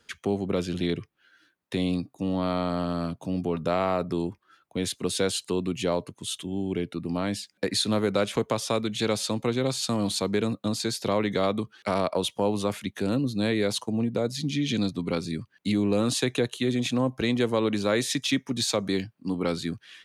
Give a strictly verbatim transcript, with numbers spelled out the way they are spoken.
de povo brasileiro tem com, a, com o bordado, com esse processo todo de alta costura e tudo mais, isso na verdade foi passado de geração para geração, é um saber ancestral ligado a, aos povos africanos, né, e às comunidades indígenas do Brasil. E o lance é que aqui a gente não aprende a valorizar esse tipo de saber no Brasil.